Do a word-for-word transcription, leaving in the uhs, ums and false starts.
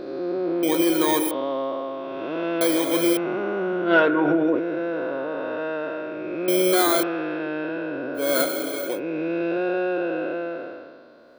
ولله يغني ماله إن